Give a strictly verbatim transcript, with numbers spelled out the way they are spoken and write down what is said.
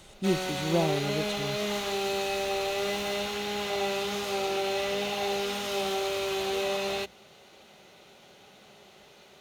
Youth is rare in Richmond.